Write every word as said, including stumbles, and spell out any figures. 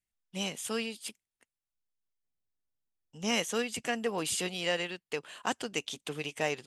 ね、そういうじ、ね、そういう時間でも一緒にいられるって、後できっと振り返る